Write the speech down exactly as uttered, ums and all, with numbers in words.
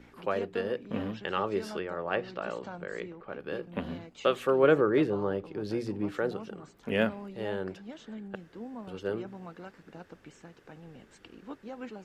quite a bit, mm-hmm. and obviously our lifestyles varied quite a bit. Mm-hmm. But for whatever reason, like, it was easy to be friends with him. Yeah. And with him.